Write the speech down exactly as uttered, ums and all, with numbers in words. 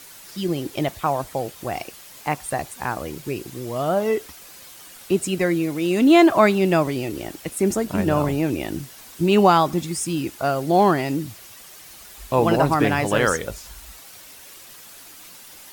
healing in a powerful way. X X Allie. Wait, what? It's either you reunion or you know reunion. It seems like you I know, know reunion. Meanwhile, did you see uh, Lauren? Oh, one Lauren's of the harmonizers. Being hilarious.